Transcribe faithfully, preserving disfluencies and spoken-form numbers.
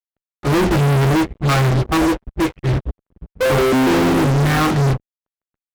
Originally written by the poet Dickens, the film is now in